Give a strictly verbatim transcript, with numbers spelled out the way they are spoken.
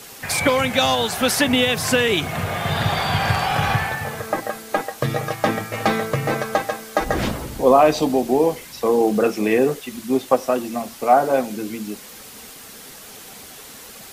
Scoring goals for Sydney F C. Olá, eu sou o Bobô, sou brasileiro, tive duas passagens na Austrália em dois mil e dezesseis.